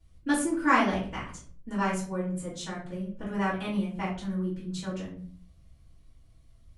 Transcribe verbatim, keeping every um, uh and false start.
"Mustn't cry like that," the vice warden said sharply, but without any effect on the weeping children.